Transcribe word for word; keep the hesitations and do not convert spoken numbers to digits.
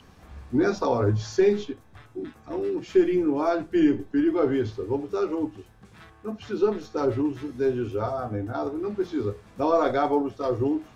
Nessa hora, a gente sente um, um cheirinho no ar de perigo, perigo à vista, vamos estar juntos. Não precisamos estar juntos desde já, nem nada, não precisa. Na hora H, vamos estar juntos,